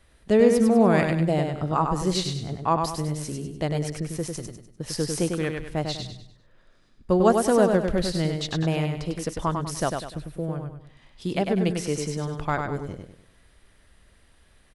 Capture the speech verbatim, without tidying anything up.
There is more in them of opposition and obstinacy than is consistent with so sacred a profession. But whatsoever personage a man takes upon himself to perform, he ever mixes his own part with it.